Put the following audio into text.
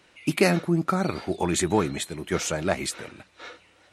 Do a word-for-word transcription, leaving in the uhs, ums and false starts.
Ikään kuin karhu olisi voimistellut jossain lähistöllä.